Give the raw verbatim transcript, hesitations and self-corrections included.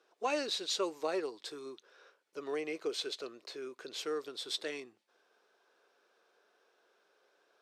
Why is it so vital to the marine ecosystem to conserve and sustain?